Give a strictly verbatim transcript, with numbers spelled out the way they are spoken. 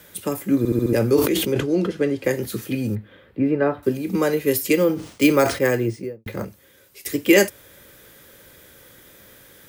paar Flügel ermöglicht, mit hohen Geschwindigkeiten zu fliegen, die sie nach Belieben manifestieren und dematerialisieren kann. Sie trägt jeder